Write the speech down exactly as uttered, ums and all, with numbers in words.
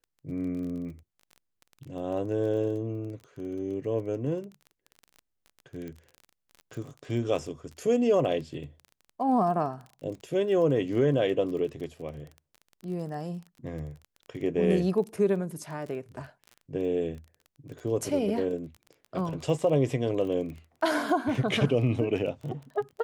음. 나는 그러면은 그 그 그 가수 그 트웬티원 알지? 어, 알아. 난 트웬티원의 You and I라는 노래 되게 좋아해. You and I? 네. 그게 오늘 내 이 곡 들으면서 자야 되겠다. 네. 그거 최애야? 들으면은 약간 어. 첫사랑이 생각나는 그런 노래야.